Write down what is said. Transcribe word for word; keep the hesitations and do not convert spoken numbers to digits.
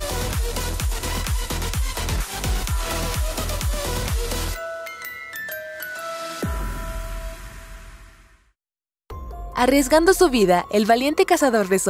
Arriesgando su vida, el valiente cazador de